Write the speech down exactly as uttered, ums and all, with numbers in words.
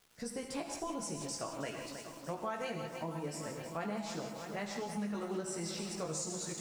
Because their tax policy just got leaked. Not by them, obviously, by National. National's Nicola Willis says she's got a source who